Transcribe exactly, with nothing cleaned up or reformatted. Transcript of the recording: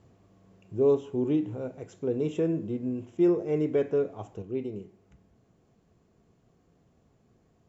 those who read her explanation didn't feel any better after reading it